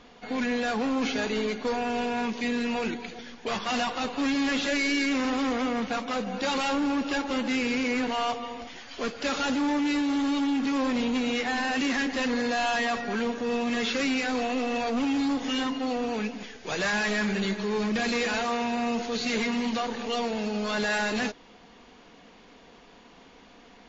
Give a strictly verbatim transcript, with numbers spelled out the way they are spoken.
يكن له شريك في الملك وخلق كل شيء فقدره تقديرا واتخذوا من دونه آلهة لا يخلقون شيئا وهم يخلقون ولا يملكون لأنفسهم ضرا ولا نفعا